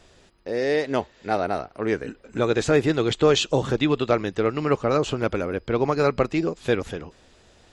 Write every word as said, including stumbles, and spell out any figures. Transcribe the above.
Eh, no, nada, nada, olvídate. Lo que te está diciendo, que esto es objetivo totalmente. Los números que has dado son inapelables. Pero ¿cómo ha quedado el partido? cero cero.